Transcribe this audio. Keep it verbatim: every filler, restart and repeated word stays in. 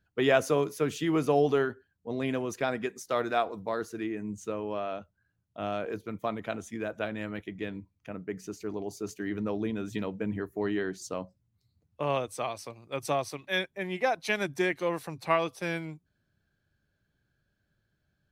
but yeah, so so she was older when Lena was kind of getting started out with varsity, and so uh, uh, it's been fun to kind of see that dynamic again, kind of big sister, little sister, even though Lena's, you know, been here four years. So, oh, that's awesome. That's awesome. And and you got Jenna Dick over from Tarleton.